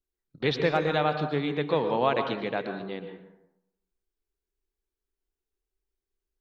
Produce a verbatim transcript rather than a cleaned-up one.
Beste galdera batzuk egiteko gogoarekin geratu ginen.